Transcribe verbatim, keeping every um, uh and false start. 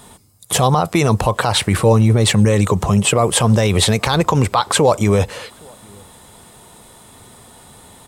Tom, I've been on podcasts before and you've made some really good points about Tom Davies, and it kind of comes back to what you were